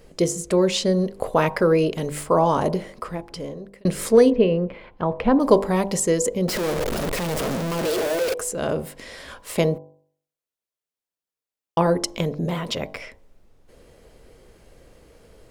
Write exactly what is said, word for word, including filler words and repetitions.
distortion, quackery, and fraud crept in, conflating alchemical practices into a, a kind of a muddy mix of fan- art and magic.